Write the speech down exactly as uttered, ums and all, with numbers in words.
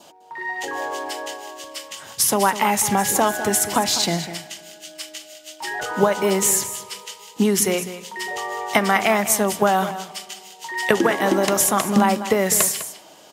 So I asked myself this question: what is music? And my answer, well, it went a little something like this.